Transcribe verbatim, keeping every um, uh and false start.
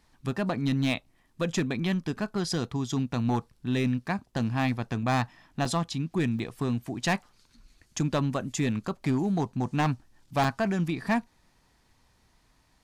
Với các bệnh nhân nhẹ, vận chuyển bệnh nhân từ các cơ sở thu dung tầng một lên các tầng hai và tầng ba là do chính quyền địa phương phụ trách. Trung tâm vận chuyển cấp cứu một một năm và các đơn vị khác